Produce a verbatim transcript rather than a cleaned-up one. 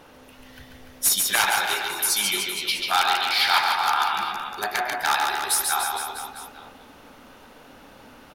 Si tratta del consiglio municipale di Shah Aman, la capitale dello stato.